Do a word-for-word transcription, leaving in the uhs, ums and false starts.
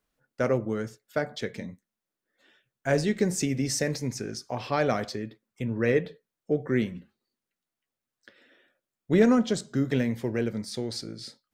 that are worth fact-checking. As you can see, these sentences are highlighted in red or green. We are not just Googling for relevant sources.